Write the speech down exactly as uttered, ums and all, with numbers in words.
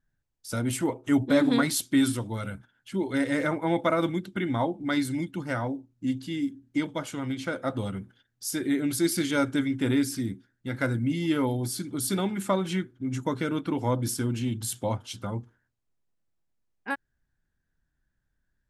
sabe? Tipo, eu pego Uhum. mais peso agora. Tipo, é, é é uma parada muito primal, mas muito real e que eu particularmente a- adoro. Cê- Eu não sei se você já teve interesse em academia ou se, ou se não, me fala de, de qualquer outro hobby seu de, de esporte e tal.